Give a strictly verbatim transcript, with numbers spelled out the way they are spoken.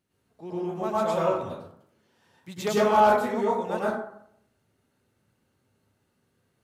grubuma çağırmadım. Bir cemaatim yok, ona